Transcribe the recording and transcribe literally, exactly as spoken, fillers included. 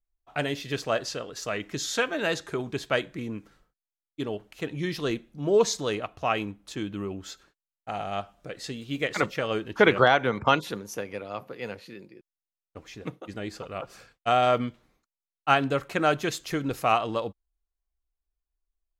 and then she just lets it slide. Because Seven is cool, despite being, you know, usually, mostly applying to the rules. Uh, but so he gets to chill out in the Could chair. have grabbed him and punched him and said get off, but, you know, she didn't do that. No, she didn't. She's nice like that. Um, and they're kind of just chewing the fat a little bit.